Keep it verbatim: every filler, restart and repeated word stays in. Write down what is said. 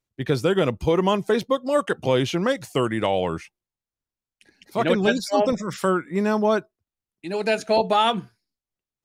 because they're going to put them on Facebook Marketplace and make thirty dollars. Fucking leave something for, for, you know what? You know what that's called, Bob?